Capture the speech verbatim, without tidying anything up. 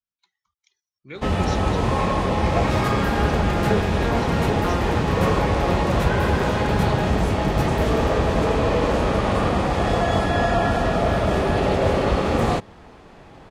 Luego